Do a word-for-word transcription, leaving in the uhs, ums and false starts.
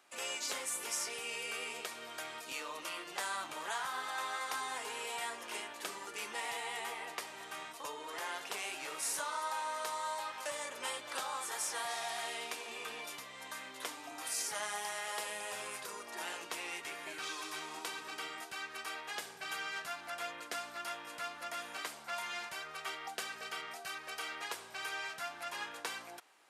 Dices di sì, io mi innamorai anche tu di me. Ora che io so per me cosa sei, tu sei tutto e anche di più.